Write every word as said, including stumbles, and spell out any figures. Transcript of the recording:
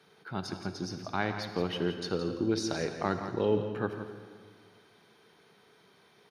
Consequences of eye exposure to lewisite are globe perforation.